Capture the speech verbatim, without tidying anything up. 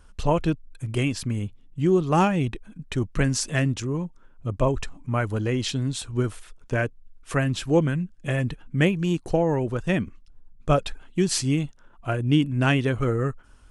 plotted against me. You lied to Prince Andrew about my relations with that French woman and made me quarrel with him. But you see, I need neither her